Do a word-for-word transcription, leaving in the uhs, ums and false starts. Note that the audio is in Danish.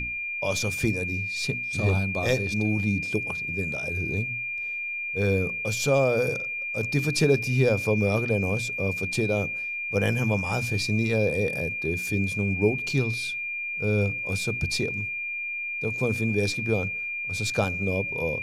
Og så finder de simpelthen alt fest. muligt lort i den lejlighed, ikke? Øh, og, så, og det fortæller de her fra Mørkeland også, og fortæller, hvordan han var meget fascineret af at øh, finde sådan nogle roadkills, øh, og så partere dem. Der kunne han finde vaskebjørn, og så skar den op, og